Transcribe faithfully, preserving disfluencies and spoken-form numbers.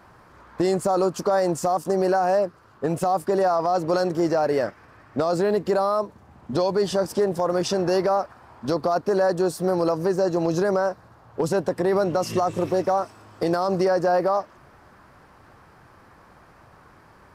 तीन साल हो चुका है, इंसाफ नहीं मिला है। इंसाफ के लिए आवाज़ बुलंद की जा रही है। नाज़रीन किराम, जो भी शख्स की इंफॉर्मेशन देगा, जो कातिल है, जो इसमें मुलव्विस है, जो मुजरिम है, उसे तकरीबन दस लाख रुपए का इनाम दिया जाएगा।